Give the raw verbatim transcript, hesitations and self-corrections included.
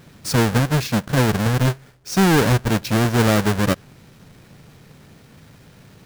să o vadă și, ca urmare, să o aprecieze la adevărat.